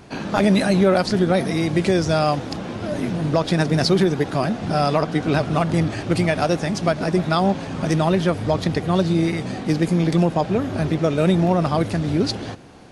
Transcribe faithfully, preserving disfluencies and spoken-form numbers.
Again, you're absolutely right, because uh, blockchain has been associated with Bitcoin. Uh, a lot of people have not been looking at other things, but I think now uh, the knowledge of blockchain technology is becoming a little more popular, and people are learning more on how it can be used.